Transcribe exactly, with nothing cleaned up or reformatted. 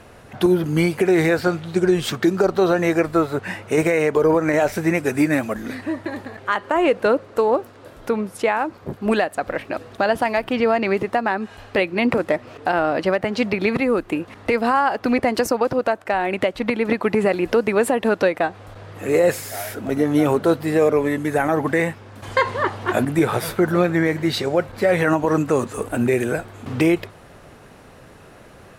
तू मी इकडे हे असं तू तिकडे शूटिंग करतोस आणि हे करतोस, हे काय हे बरोबर नाही असं तिने कधी नाही म्हटलं. आता येतो तो तुमच्या मुलाचा प्रश्न. मला सांगा की जेव्हा निवेदिता मॅम प्रेग्नेंट होत्या, जेव्हा त्यांची डिलिव्हरी होती तेव्हा तुम्ही त्यांच्यासोबत होतात का, आणि त्याची डिलिव्हरी कुठे झाली तो दिवस आठवतोय का? येस, म्हणजे मी होतोच तिच्यावर. म्हणजे मी जाणार कुठे, अगदी हॉस्पिटलमध्ये मी अगदी शेवटच्या क्षणापर्यंत होतो अंधेरीला. डेट